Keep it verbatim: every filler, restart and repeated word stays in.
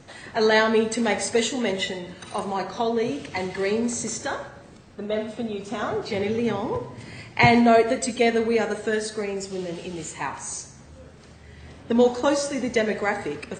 Allow me to make special mention of my colleague and Green sister, the member for Newtown, Jenny Leong, and note that together we are the first Greens women in this House. The more closely the demographic of